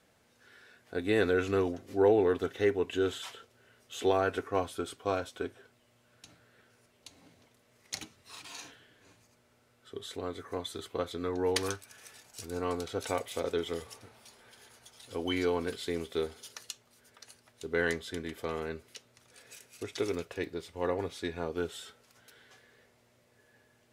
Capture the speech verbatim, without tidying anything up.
Again, there's no roller. The cable just slides across this plastic. So it slides across this plastic, no roller. And then on this top side there's a a wheel, and it seems to, the bearings seem to be fine. We're still going to take this apart. I want to see how this